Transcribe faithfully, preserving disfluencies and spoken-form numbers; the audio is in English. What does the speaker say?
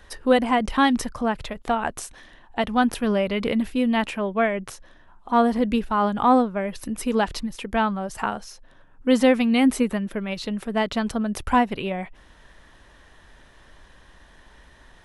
who had had time to collect her thoughts, at once related, in a few natural words, all that had befallen Oliver since he left Mister Brownlow's house, reserving Nancy's information for that gentleman's private ear.